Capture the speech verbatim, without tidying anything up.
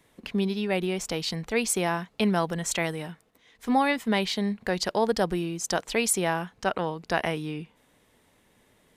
Community radio station three C R in Melbourne, Australia. For more information, go to all the w's dot three c r dot org dot a u.